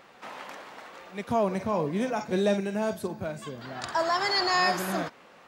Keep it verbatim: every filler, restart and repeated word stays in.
Nicole, Nicole, you look like a lemon and herb sort of person. Like, a lemon and herb.